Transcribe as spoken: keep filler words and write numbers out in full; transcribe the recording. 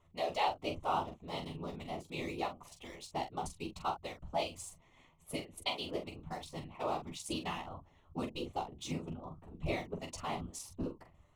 No doubt they thought of men and women as mere youngsters that must be taught their place, since any living person, however senile, would be thought juvenile compared with a timeless spook,